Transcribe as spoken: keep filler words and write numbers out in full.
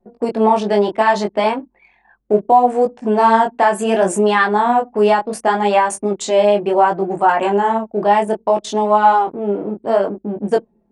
които може да ни кажете по повод на тази размяна, която стана ясно, че е била договаряна, кога е започнала,